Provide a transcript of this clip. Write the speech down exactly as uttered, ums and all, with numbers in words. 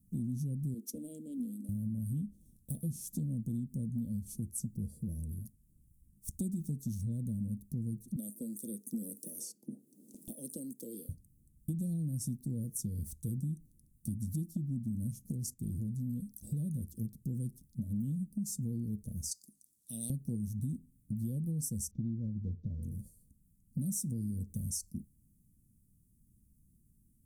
vyžaduje čo najmenej námahy a ešte ma prípadne aj všetci pochvália. Vtedy totiž hľadám odpoveď na konkrétnu otázku. A o tom to je. Ideálna situácia je vtedy, keď deti budú na školskej hodine hľadať odpoveď na nejakú svoju otázku. Ale ako vždy, diabol sa skrýva v detailoch. Na svoju otázku